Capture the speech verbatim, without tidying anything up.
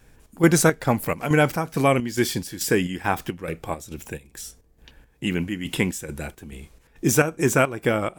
Where does that come from? I mean, I've talked to a lot of musicians who say you have to write positive things. Even B B King said that to me. Is that is that like a